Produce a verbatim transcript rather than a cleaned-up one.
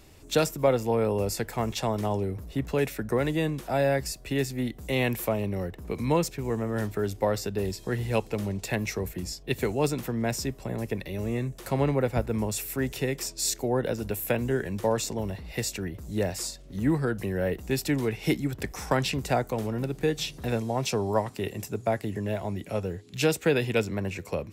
Just about as loyal as Hakan Çalhanoğlu, he played for Groningen, Ajax, P S V, and Feyenoord, but most people remember him for his Barca days, where he helped them win ten trophies. If it wasn't for Messi playing like an alien, Koeman would have had the most free kicks scored as a defender in Barcelona history. Yes, you heard me right. This dude would hit you with the crunching tackle on one end of the pitch, and then launch a rocket into the back of your net on the other. Just pray that he doesn't manage your club.